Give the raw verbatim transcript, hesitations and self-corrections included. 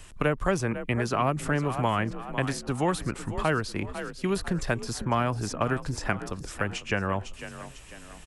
But at present, in his odd frame of mind and his divorcement from piracy, he was content to smile his utter contempt of the French general.